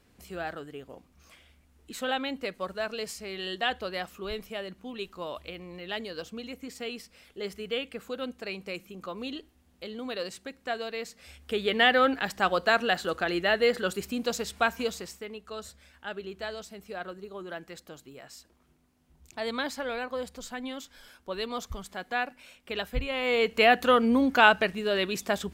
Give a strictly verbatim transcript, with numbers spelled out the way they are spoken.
Ciudad Rodrigo. Y solamente por darles el dato de afluencia del público en el año dos mil dieciséis, les diré que fueron treinta y cinco mil el número de espectadores que llenaron hasta agotar las localidades, los distintos espacios escénicos habilitados en Ciudad Rodrigo durante estos días. Además, a lo largo de estos años podemos constatar que la Feria de Teatro nunca ha perdido de vista su